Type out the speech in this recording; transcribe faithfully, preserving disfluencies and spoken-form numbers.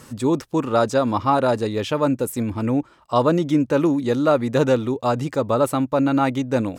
ಜೋಧ್‌ಪುರ್ ರಾಜ ಮಹಾರಾಜ ಯಶವಂತ ಸಿಂಹನು ಅವನಿಗಿಂತಲೂ ಎಲ್ಲ ವಿಧದಲ್ಲೂ ಅಧಿಕ ಬಲಸಂಪನ್ನನಾಗಿದ್ದನು